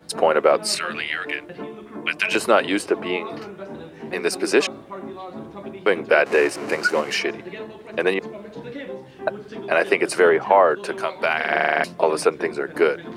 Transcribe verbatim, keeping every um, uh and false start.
This point about surly Jurgen, but they're just not used to being in this position, having bad days and things going shitty, and then you, and I think it's very hard to come back. All of a sudden, things are good.